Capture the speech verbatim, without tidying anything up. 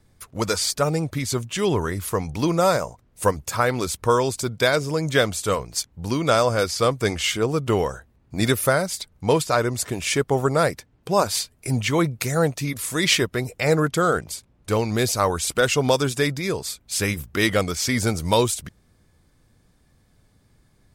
with a stunning piece of jewelry from Blue Nile. From timeless pearls to dazzling gemstones, Blue Nile has something she'll adore. Need it fast? Most items can ship overnight. Plus, enjoy guaranteed free shipping and returns. Don't miss our special Mother's Day deals. Save big on the season's most